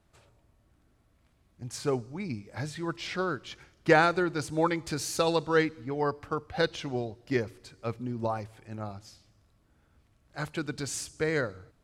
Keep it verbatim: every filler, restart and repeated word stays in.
And so we, as your church, gather this morning to celebrate your perpetual gift of new life in us. After the despair